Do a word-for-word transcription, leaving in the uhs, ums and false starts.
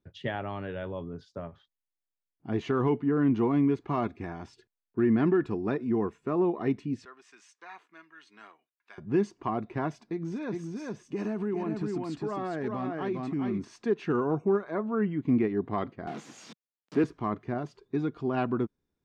chat on it. I love this stuff. I sure hope you're enjoying this podcast. Remember to let your fellow I T services staff members know that this podcast exists. exists. Get everyone, get everyone to, subscribe to subscribe on iTunes, on Stitcher, or wherever you can get your podcasts. This podcast is a collaborative